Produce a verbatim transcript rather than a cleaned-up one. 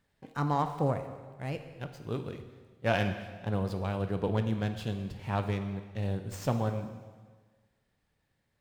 I'm all for it, right? Absolutely. Yeah, and I know it was a while ago, but when you mentioned having uh, someone